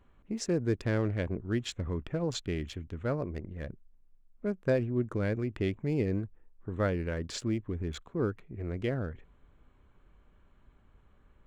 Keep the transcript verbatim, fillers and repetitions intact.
He said the town hadn't reached the hotel stage of development yet, but that he would gladly take me in, provided I'd sleep with his clerk in the garret.